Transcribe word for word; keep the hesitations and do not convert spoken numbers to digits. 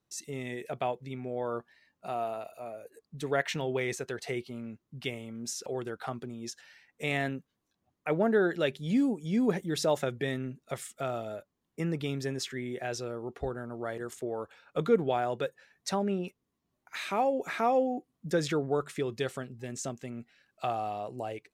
in, about the more uh, uh, directional ways that they're taking games or their companies. And I wonder, like you, you yourself have been a, uh, in the games industry as a reporter and a writer for a good while, but tell me how, how does your work feel different than something uh, like